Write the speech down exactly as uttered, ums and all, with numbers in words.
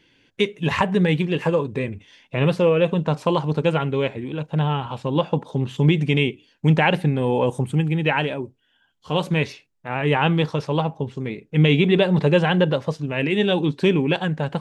إيه لحد ما يجيب لي الحاجه قدامي. يعني مثلا وليكن انت هتصلح بوتاجاز عند واحد يقول لك انا هصلحه ب خمسمية جنيه، وانت عارف انه خمسمية جنيه دي عالي قوي. خلاص ماشي يا عمي، خ- صلحه ب خمسمية، اما يجيب لي بقى الموتاجاز عندي ابدا فاصل معاه، لان لو قلت له لا انت